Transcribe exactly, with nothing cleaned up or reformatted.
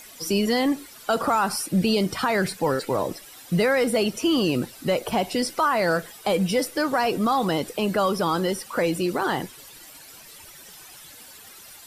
season across the entire sports world. There is a team that catches fire at just the right moment and goes on this crazy run.